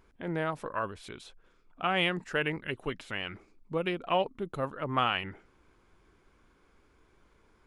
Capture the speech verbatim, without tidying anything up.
And now for Arbutus. I am treading a quicksand, but it ought to cover a mine.